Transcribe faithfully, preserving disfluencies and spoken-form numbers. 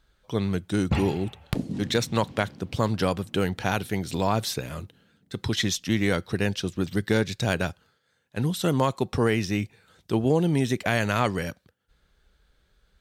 Magoo Gould, who just knocked back the plum job of doing Powderfinger's live sound to push his studio credentials with Regurgitator, and also Michael Parisi, the Warner Music A and R rep,